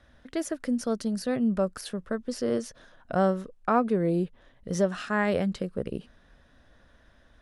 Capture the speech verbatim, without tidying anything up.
The practice of consulting certain books for purposes of augury is of high antiquity.